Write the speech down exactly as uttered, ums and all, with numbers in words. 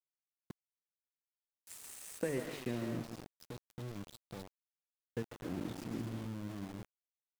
Sete anos. Sete anos. Sete anos. Hum.